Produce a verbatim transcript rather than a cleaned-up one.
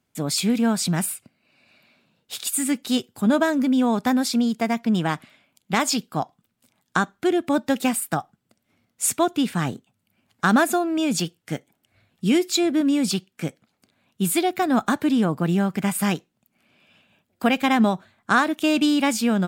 を終了します。引き続きこの番組をお楽しみいただくには、ラジコ、Apple Podcast、Spotify、Amazon Music、YouTube Music、いずれかのアプリをご利用ください。これからも アールケービー ラジオの